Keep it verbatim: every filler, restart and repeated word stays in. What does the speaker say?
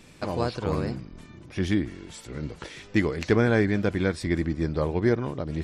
A cuatro, con... ¿eh? Sí, sí, es tremendo. Digo, el tema de la vivienda, Pilar, sigue dividiendo al gobierno. La ministra